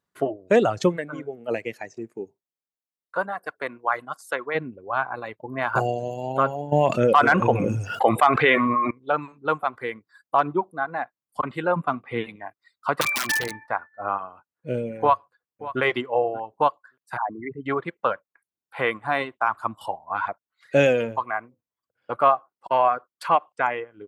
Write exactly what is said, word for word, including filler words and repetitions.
ฟูเฮ้ยเหรอช่วงนั้นมีวงอะไรคล้ายๆชื่อฟูก็น่าจะเป็น Why Not Seven หรือว่าอะไรพวกเนี้ยครับตอนตอนนั้นผมผมฟังเพลงเริ่มเริ่มฟังเพลงตอนยุคนั้นน่ะคนที่เริ่มฟังเพลงอ่ะเขาจะฟังเพลงจากเอ่อพวกพวกเรดิโอพวกสถานีวิทยุที่เปิดเพลงให้ตามคำขอครับเออพวกนั้นแล้วก็พอชอบใจหรือ